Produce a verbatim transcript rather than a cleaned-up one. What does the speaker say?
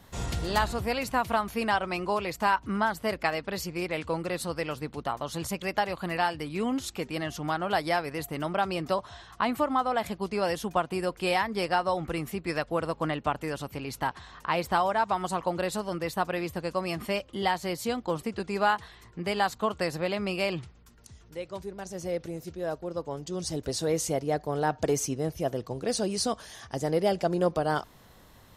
La socialista Francina Armengol está más cerca de presidir el Congreso de los Diputados. El secretario general de Junts, que tiene en su mano la llave de este nombramiento, ha informado a la ejecutiva de su partido que han llegado a un principio de acuerdo con el Partido Socialista. A esta hora vamos al Congreso, donde está previsto que comience la sesión constitutiva de las Cortes. Belén Miguel. De confirmarse ese principio de acuerdo con Junts, el P S O E se haría con la presidencia del Congreso y eso allanaría el camino para